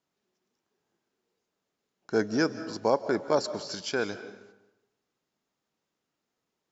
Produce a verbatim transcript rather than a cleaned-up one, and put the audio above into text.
как дед с бабкой пасху встречали